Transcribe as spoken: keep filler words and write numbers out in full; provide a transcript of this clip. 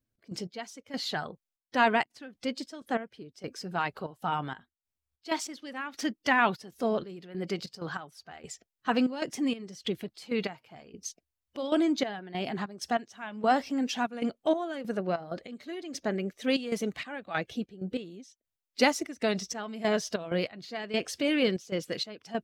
To Jessica Shull, Director of Digital Therapeutics with Vicore Pharma. Jess is without a doubt a thought leader in the digital health space, having worked in the industry for two decades. Born in Germany and having spent time working and travelling all over the world, including spending three years in Paraguay keeping bees, Jessica's going to tell me her story and share the experiences that shaped her